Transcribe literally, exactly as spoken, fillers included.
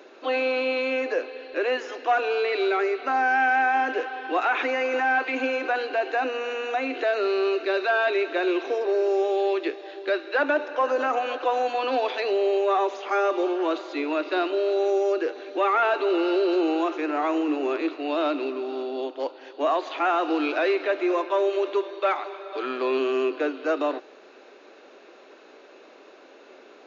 رزقا للعباد وأحيينا به بلدة ميتا كذلك الخروج كذبت قبلهم قوم نوح وأصحاب الرس وثمود وعاد وفرعون وإخوان لوط وأصحاب الأيكة وقوم تبع كل كذب